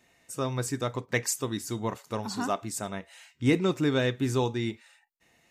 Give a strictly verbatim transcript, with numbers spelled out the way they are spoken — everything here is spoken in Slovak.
Predstavme si to ako textový súbor, v ktorom Aha. sú zapísané jednotlivé epizódy